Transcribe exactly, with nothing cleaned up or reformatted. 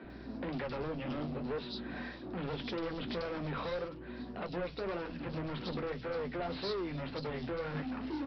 en Cataluña, ¿no? Entonces nosotros creíamos que era la mejor apuesta para nuestro proyecto de clase y nuestro proyecto de nación.